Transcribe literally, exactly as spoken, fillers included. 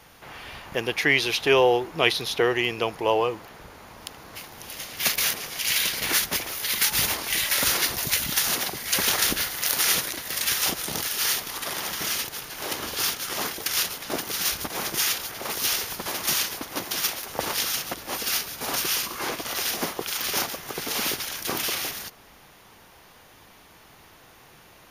and the trees are still nice and sturdy and don't blow out.